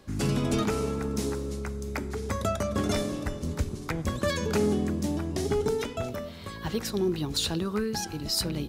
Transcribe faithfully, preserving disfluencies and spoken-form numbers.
Avec son ambiance chaleureuse et le soleil